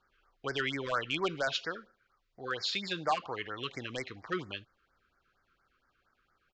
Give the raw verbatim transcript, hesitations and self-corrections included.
Whether you are a new investor or a seasoned operator looking to make improvement,